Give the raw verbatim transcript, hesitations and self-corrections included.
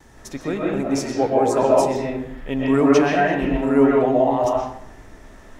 I think this is what results in, in real change and in real long-lasting